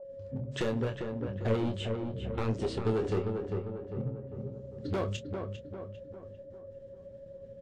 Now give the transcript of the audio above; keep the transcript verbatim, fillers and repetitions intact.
gender, age, and disability. It's not, it's not, it's not.